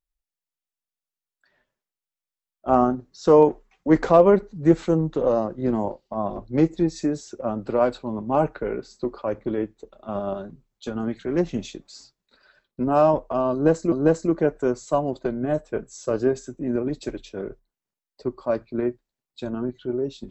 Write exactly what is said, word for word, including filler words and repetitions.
And so we covered different, uh, you know, uh, matrices uh, derived from the markers to calculate uh, genomic relationships. Now uh, let's look. Let's look at the, some of the methods suggested in the literature to calculate genomic relationships.